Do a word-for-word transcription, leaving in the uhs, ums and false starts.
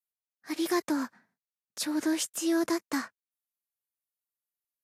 ありがとう。ちょうど必要だった。